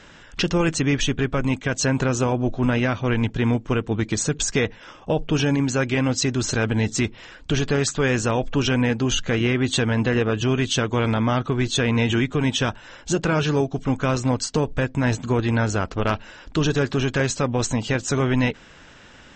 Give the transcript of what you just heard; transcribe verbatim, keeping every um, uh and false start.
Četvorici bivših pripadnika Centra za obuku na Jahoreni pri MUP-u Republike Srpske, optuženim za genocid u Srebrenici. Tužiteljstvo je za optužene Duška Jevića, Mendeljeva Đurića, Gorana Markovića i Neđu Ikonića zatražilo ukupnu kaznu od sto petnaest godina zatvora. Tužitelj tužiteljstva Bosne i Hercegovine